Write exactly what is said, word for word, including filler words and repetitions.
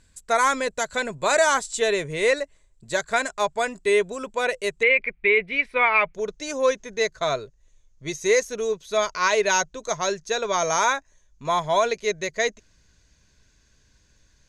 रेस्तराँमे तखन बड़ आश्चर्य भेल जखन अपन टेबुल पर एतेक तेजीसँ आपूर्ति होइत देखल, विशेष रूपसँ आइ रातुक हलचल वाला माहौलकेँ देखैत।